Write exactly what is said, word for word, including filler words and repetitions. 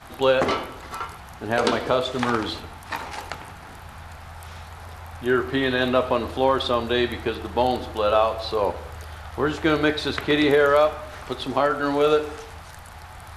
split and have my customers European end up on the floor someday because the bone split out. So we're just going to mix this kitty hair up, put some hardener with it,